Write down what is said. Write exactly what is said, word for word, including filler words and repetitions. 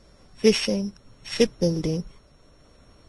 fishing, shipbuilding,